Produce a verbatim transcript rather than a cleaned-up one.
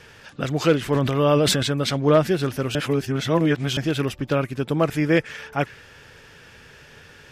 Las mujeres fueron trasladadas en sendas ambulancias del cero seis de Cibesalón y en el Hospital Arquitecto Marcide.